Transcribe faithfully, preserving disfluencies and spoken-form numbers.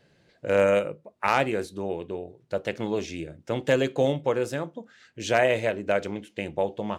uh, áreas do, do, da tecnologia. Então, telecom, por exemplo, já é realidade há muito tempo, automação.